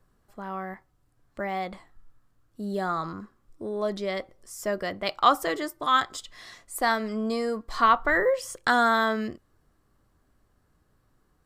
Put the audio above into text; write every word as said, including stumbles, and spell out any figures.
flour, bread, yum. Legit so good. They also just launched some new poppers. Um,